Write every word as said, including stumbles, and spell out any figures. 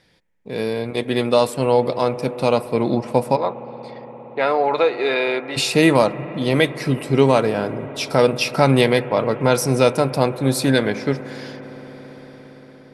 Ee, ne bileyim daha sonra o Antep tarafları, Urfa falan. Yani orada e, bir şey var. Yemek kültürü var yani. Çıkan, çıkan yemek var. Bak Mersin zaten tantunisiyle meşhur.